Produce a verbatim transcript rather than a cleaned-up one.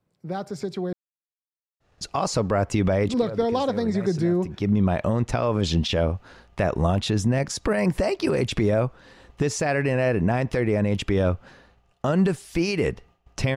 That's a situation. It's also brought to you by H B O. Look, there are a lot of things nice you could do. To give me my own television show that launches next spring. Thank you, H B O. This Saturday night at nine thirty on H B O. Undefeated.